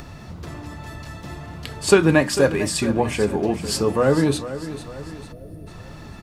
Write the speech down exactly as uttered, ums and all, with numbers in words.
So the next step is to wash over all the silver areas.